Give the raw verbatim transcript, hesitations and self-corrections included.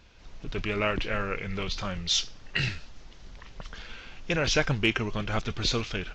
that there'd be a large error in those times. In our second beaker we're going to have the persulfate.